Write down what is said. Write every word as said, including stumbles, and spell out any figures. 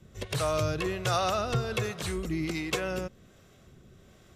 तार नाल जुड़ी रह